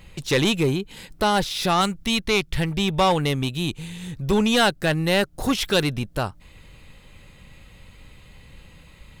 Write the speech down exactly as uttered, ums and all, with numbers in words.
चली गेई तां शांति ते ठंडी ब्हाऊ ने मिगी दुनिया कन्नै खुश करी दित्ता।